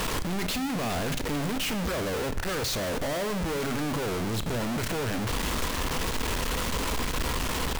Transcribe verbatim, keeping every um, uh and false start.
When the king arrived, a rich umbrella or parasol all embroidered in gold was borne before him.